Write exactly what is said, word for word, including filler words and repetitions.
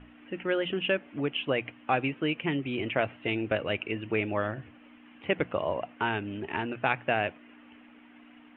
relationship, which like obviously can be interesting, but like is way more typical. Um, and the fact that